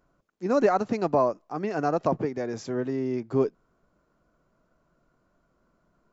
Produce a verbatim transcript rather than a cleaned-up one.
You know the other thing about, I mean another topic that is really good